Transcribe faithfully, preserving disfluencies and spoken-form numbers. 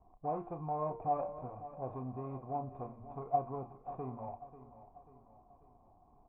Weight of moral character was indeed wanting to Edward Seymour.